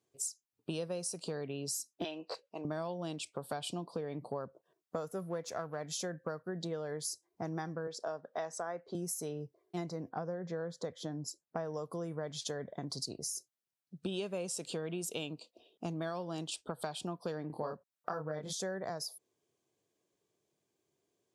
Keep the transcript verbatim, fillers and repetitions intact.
B of A Securities, Incorporated, and Merrill Lynch Professional Clearing Corporation, both of which are registered broker-dealers and members of S I P C and in other jurisdictions by locally registered entities. B of A Securities, Incorporated and Merrill Lynch Professional Clearing Corporation are registered as